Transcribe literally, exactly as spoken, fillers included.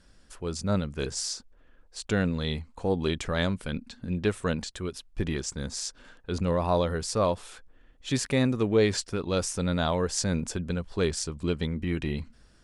was none of this. Sternly, coldly triumphant, indifferent to its piteousness, as Norhala herself, she scanned the waste that less than an hour since had been a place of living beauty.